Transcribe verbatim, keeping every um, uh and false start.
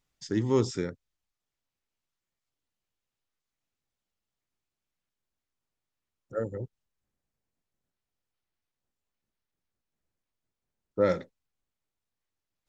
E você? Aham. Sério.